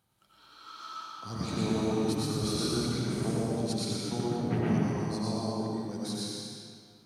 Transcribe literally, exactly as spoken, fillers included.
Archeologist